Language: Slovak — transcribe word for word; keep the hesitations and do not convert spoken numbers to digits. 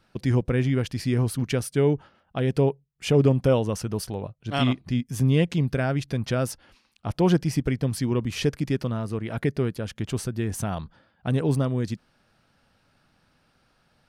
ty ho prežívaš, ty si jeho súčasťou a je to show don't tell zase doslova. Že ty, ty s niekým tráviš ten čas a to, že ty si pritom si urobíš všetky tieto názory, aké to je ťažké, čo sa deje sám a neoznamuje ti.